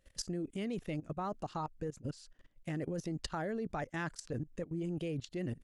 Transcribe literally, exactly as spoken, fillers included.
knew anything about the hop business, and it was entirely by accident that we engaged in it.